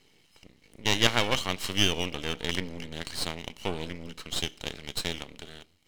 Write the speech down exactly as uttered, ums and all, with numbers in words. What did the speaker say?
Ja, jeg har jo også rent forvirret rundt og lavet alle mulige mærkelige sange og prøvet alle mulige koncepter, som jeg talte om det der